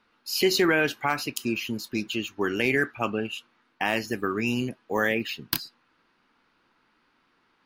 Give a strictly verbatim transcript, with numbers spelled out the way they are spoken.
Cicero's prosecution speeches were later published as the Verrine Orations.